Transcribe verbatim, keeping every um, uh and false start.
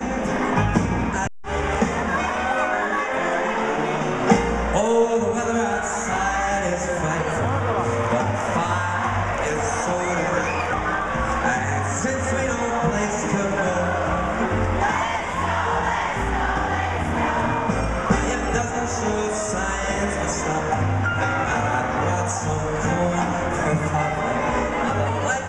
Oh, the weather outside is frightful, but the fire is so great. And since we no place to go, let's go, let's go, let's go. It doesn't show signs of stopping. I brought some corn for pop.